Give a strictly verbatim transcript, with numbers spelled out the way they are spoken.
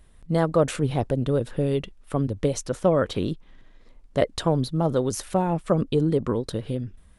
Now Godfrey happened to have heard from the best authority that Tom's mother was far from illiberal to him.